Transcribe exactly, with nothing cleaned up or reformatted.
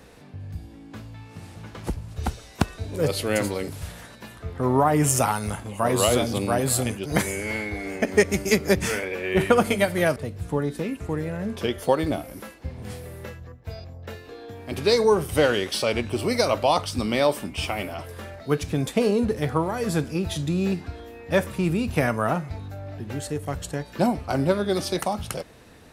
That's rambling. Horizon. Horizon. Horizon. Just, mm, You're looking at me out. Take forty-eight, forty-nine? Take forty-nine. And today we're very excited because we got a box in the mail from China. Which contained a Horizon H D F P V camera. Did you say Foxtech? No, I'm never going to say Foxtech.